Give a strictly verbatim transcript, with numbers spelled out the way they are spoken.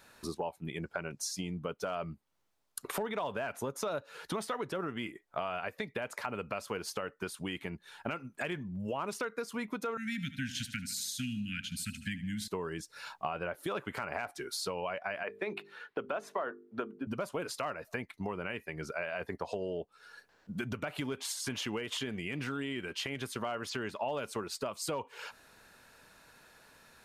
as well from the independent scene. But um, before we get all that, let's. Uh, do you want to start with W W E? Uh, I think that's kind of the best way to start this week. And and I, I didn't want to start this week with W W E, but there's just been so much and such big news stories uh, that I feel like we kind of have to. So I, I, I think the best part, the the best way to start, I think more than anything, is I, I think the whole. The, the Becky Lynch situation, the injury, the change at Survivor Series, all that sort of stuff. So